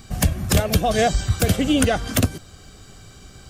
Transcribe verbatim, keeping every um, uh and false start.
加入炮台，再推进一点。